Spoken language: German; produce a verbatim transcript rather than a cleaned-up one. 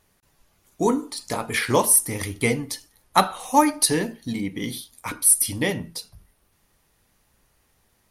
Und da beschloss der Regent: Ab heute lebe ich abstinent.